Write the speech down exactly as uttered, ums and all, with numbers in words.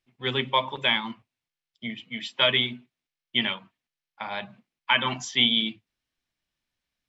really buckle down. You you study. You know, uh, I don't see